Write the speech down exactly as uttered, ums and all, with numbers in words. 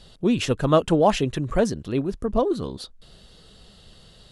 We shall come out to Washington presently with proposals.